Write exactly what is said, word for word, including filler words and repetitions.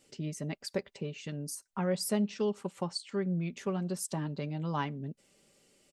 and expectations are essential for fostering mutual understanding and alignment.